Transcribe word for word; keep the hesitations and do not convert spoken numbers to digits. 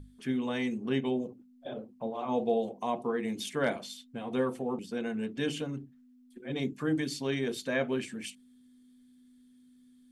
two-lane legal allowable operating stress. Now, therefore, that in addition to any previously established restrictions